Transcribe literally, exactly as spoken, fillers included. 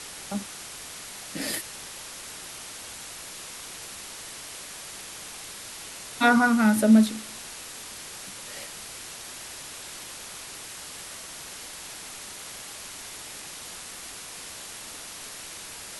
हाँ हाँ हाँ, समझ।